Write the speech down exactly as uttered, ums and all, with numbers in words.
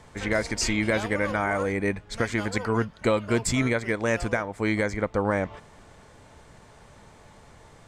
As you guys can see, you guys are getting annihilated. Especially if it's a good, good, good team, you guys get lanced with that before you guys get up the ramp.